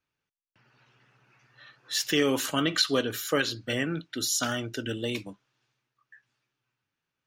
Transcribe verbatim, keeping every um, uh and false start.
Stereophonics were the first band to sign to the label.